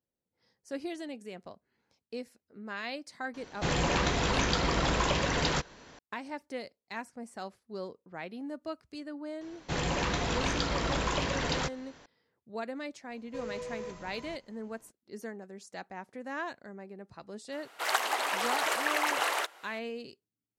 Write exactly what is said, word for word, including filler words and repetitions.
So here's an example. If my target outcome, I have to ask myself, will writing the book be the win? Will the book be the win? What am I trying to do? Am I trying to write it? And then what's, is there another step after that? Or am I going to publish it? What will I